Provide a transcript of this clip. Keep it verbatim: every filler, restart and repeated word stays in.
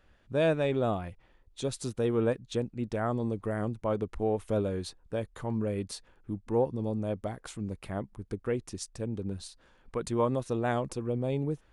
There they lie, just as they were let gently down on the ground by the poor fellows, their comrades, who brought them on their backs from the camp with the greatest tenderness, but who are not allowed to remain with